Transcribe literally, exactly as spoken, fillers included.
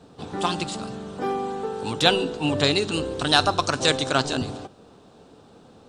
Cantik sekali. Kemudian pemuda ini ternyata pekerja di kerajaan itu.